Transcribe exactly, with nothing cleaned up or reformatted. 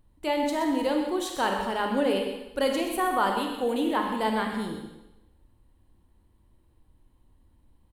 त्यांच्या निरंकुश कारभारामुळे प्रजेचा वाली कोणी राहिला नाही.